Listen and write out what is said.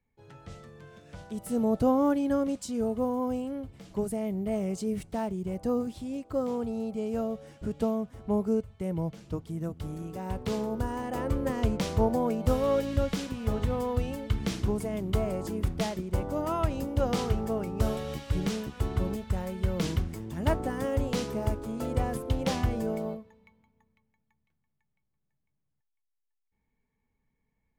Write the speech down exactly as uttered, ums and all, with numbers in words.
いつも通りの道を強引、午前れいじ二人で逃避行に出よう。布団潜っても時々が止まらない、思い通りの日々を乗員。午前れいじ二人でゴーインゴーインゴーインよ、君と見たいよ、新たに書き出す未来よ。